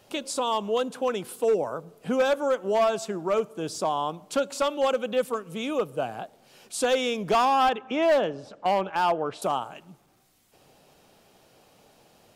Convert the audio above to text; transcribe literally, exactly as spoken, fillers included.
Look at Psalm one twenty-four. Whoever it was who wrote this psalm took somewhat of a different view of that, saying God is on our side.